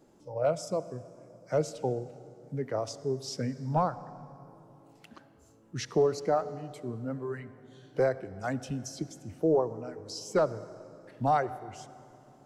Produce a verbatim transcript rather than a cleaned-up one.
the Last Supper, as told in the Gospel of Saint Mark, which of course got me to remembering back in nineteen sixty-four when I was seven, my first